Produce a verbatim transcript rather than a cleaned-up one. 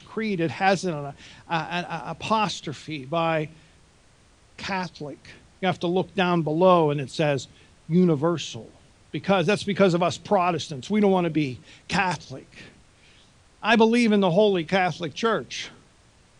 creed. It has an, a, a, a apostrophe by Catholic. You have to look down below and it says universal, because that's because of us Protestants. We don't want to be Catholic. I believe in the Holy Catholic Church.